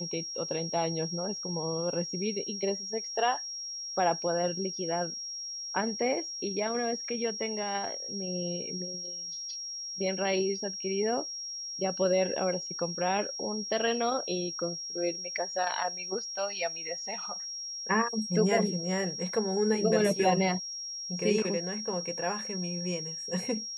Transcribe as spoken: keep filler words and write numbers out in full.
veinte o treinta años, ¿no? Es como recibir ingresos extra para poder liquidar antes, y ya una vez que yo tenga mi, mi bien raíz adquirido, ya poder ahora sí comprar un terreno y construir mi casa a mi gusto y a mi deseo. Ah, ¿Tú genial, cómo, genial. Es como una tú cómo lo inversión planeas? Sí, Increíble, justo. ¿no? Es como que trabaje en mis bienes.